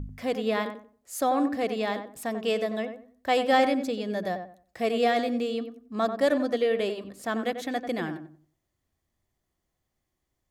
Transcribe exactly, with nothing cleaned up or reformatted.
Gharial, zone gharial സങ്കേതങ്ങൾ കൈകാര്യം ചെയ്യുന്നത് ഘരിയാലിന്റെയും മഗ്ഗർ മുതലയുടെയും സംരക്ഷണത്തിനാണ്.